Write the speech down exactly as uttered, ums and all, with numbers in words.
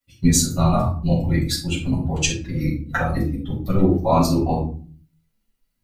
mjesec dana mogli službeno početi graditi tu prvu fazu od